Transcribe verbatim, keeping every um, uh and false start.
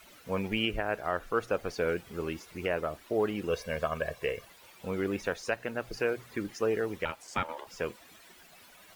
When we had our first episode released, we had about forty listeners on that day. When we released our second episode, two weeks later, we got seventy. So